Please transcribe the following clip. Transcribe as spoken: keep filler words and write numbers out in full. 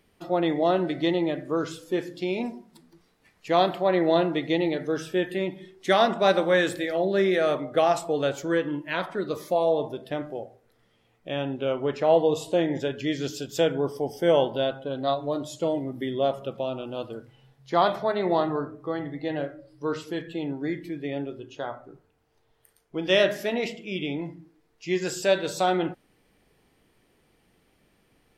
twenty-one, beginning at verse fifteen. John twenty-one, beginning at verse fifteen. John, by the way, is the only um, gospel that's written after the fall of the temple, and uh, which all those things that Jesus had said were fulfilled, that uh, not one stone would be left upon another. John twenty-one, we're going to begin at verse fifteen, read to the end of the chapter. When they had finished eating, Jesus said to Simon,